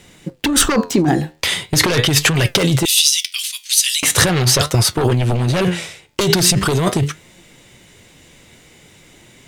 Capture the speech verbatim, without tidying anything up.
tout soit optimal. Est-ce que la question de la qualité physique, parfois poussée à l'extrême dans certains sports au niveau mondial, est aussi présente et